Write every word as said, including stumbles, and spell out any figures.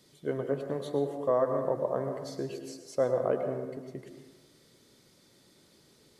Den Rechnungshof fragen, ob er angesichts seiner eigenen Kritik